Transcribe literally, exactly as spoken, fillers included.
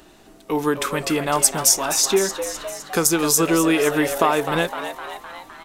over twenty announcements last year, because it was literally every five minutes